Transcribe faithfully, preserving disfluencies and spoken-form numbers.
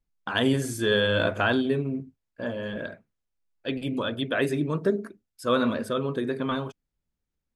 عايز آه، اتعلم، آه، اجيب اجيب عايز اجيب منتج، سواء لما سواء المنتج ده كان معايا